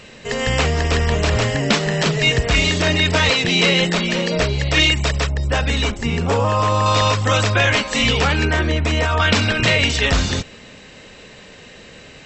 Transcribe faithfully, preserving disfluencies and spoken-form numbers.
Stability, oh, prosperity. One Namibia, one nation.